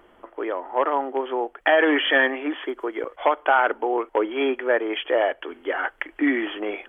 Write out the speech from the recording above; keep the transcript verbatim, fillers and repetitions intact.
olyan harangozók erősen hiszik, hogy a határból a jégverést el tudják űzni.